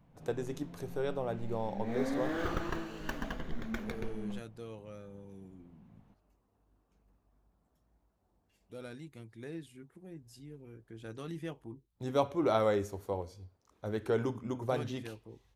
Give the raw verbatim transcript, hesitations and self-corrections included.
T'as des équipes préférées dans la ligue en- anglaise, toi? Euh, j'adore. euh, Dans la ligue anglaise, je pourrais dire euh, que j'adore Liverpool. Liverpool, ah ouais, ils sont forts aussi. Avec euh, Luke, Luke Van J'adore Dijk. Liverpool.